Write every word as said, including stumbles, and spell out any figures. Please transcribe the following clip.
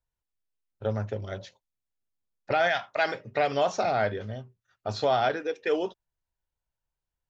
Para matemático. Para a nossa área, né? A sua área deve ter outro